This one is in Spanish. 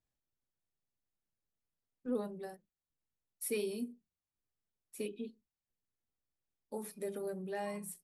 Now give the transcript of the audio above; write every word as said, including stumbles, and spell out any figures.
Rubén Blades. Sí, sí. Uf, de Rubén Blades.